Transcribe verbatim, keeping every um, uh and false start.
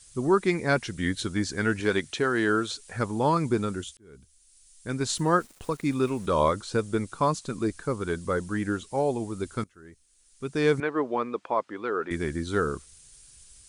The working attributes of these energetic terriers have long been understood, and the smart, plucky little dogs have been constantly coveted by breeders all over the country, but they have never won the popularity they deserve.